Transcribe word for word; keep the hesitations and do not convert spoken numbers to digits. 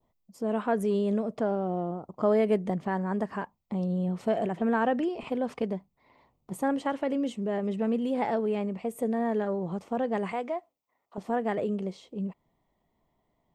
بصراحة دي نقطة قوية جدا، فعلا عندك حق. يعني ف- الافلام العربي حلوة في كده. بس انا مش عارفة ليه مش ب... مش بميل ليها قوي. يعني بحس ان انا لو هتفرج على حاجة هتفرج على انجليش يعني.